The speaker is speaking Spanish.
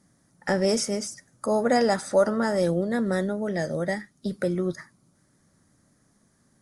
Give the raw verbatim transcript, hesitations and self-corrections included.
A veces cobra la forma de una mano voladora y peluda.